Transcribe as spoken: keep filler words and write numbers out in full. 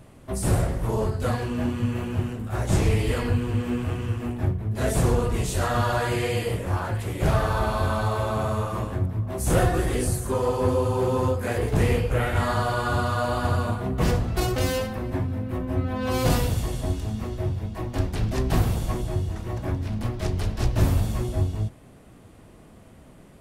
सर्वोत्तम अजेयम दशो दिशाए आठिया सब इसको करते प्रणाम।